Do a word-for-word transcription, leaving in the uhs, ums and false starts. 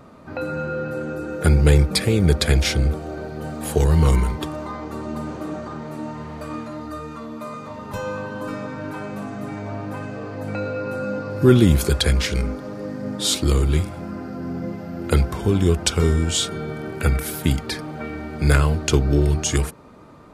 and maintain the tension for a moment. Relieve the tension slowly and pull your toes and feet now towards your